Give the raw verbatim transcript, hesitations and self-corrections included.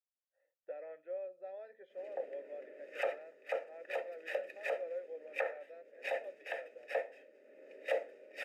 در آنجا زمانی که شما را قربانی می‌کردند، مردم قبیله هم برای قربانی کردن انتخاب می‌کردند.